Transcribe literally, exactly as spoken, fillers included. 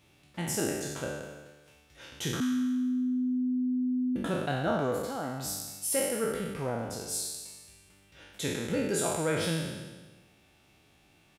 and select Clip. To clip a number of times, set the repeat parameters. To complete this operation,